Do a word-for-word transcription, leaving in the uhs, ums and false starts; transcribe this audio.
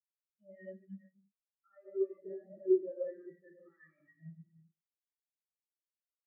And I would definitely go into the mind.